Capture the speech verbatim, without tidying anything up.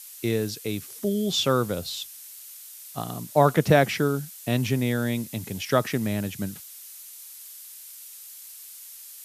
is a full service um, architecture, engineering, and construction management